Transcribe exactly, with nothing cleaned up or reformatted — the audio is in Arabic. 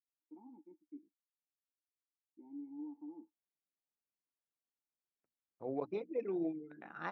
بصراحة أنا شايفه كده، يعني هو خلاص. هو كبر وعادي